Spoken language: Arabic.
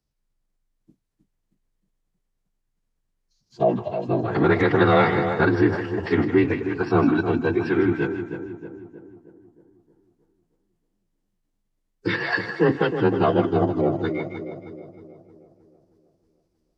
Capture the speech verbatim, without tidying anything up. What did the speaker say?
يبقى كده تلاتة واحد تنزل يخرب بيتك قسما بالله انت هتكسب امتى؟ تطلع برضه